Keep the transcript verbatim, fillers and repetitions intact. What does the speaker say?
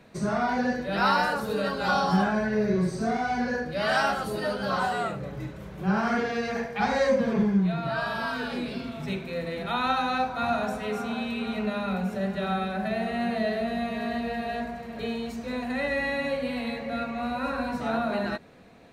Ya Rasulullah. Ya Rasulullah. नारे हैदर जिक्र आका से सीना सजा है, इश्क है ये तमाशा।